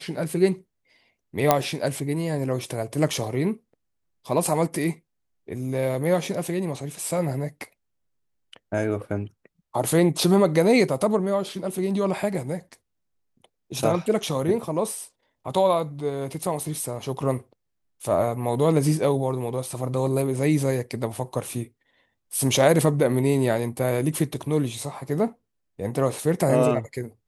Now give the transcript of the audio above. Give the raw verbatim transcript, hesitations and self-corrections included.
وعشرين ألف جنيه. مية وعشرين ألف جنيه يعني لو اشتغلت لك شهرين خلاص عملت ايه؟ ال مية وعشرين ألف جنيه مصاريف السنة هناك. ايوه فهمت. عارفين شبه مجانية، تعتبر مية وعشرين ألف جنيه دي ولا حاجة هناك. اشتغلت صح. لك شهرين خلاص هتقعد آه، تدفع مصاريف السنة شكرا. فالموضوع لذيذ قوي برضه، موضوع السفر ده والله زي زيك كده بفكر فيه. بس مش عارف أبدأ منين. يعني انت ليك في التكنولوجي صح كده؟ يعني انت لو سافرت هننزل اه على كده.